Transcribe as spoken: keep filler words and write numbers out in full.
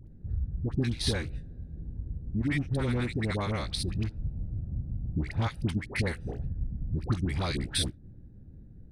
What did he say? You didn't tell him anything about us, did you? We have to be careful. There could be hiding some